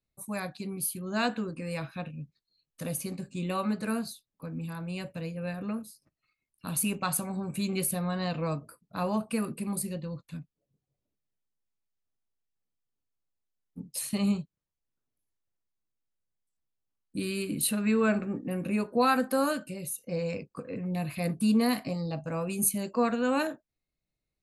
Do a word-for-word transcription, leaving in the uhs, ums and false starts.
fue aquí en mi ciudad, tuve que viajar trescientos kilómetros con mis amigas para ir a verlos. Así que pasamos un fin de semana de rock. ¿A vos qué, qué música te gusta? Sí. Y yo vivo en, en Río Cuarto, que es eh, co- en Argentina, en la provincia de Córdoba,